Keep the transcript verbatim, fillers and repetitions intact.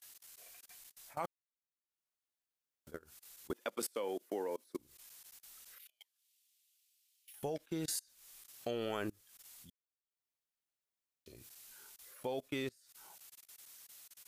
How with episode four oh two. Focus on focus